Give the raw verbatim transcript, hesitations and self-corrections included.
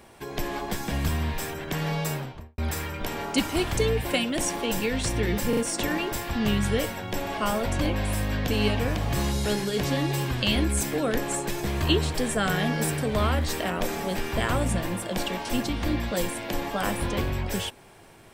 Depicting famous figures through history, music, politics, theater, religion, and sports, each design is collaged out with thousands of strategically placed plastic push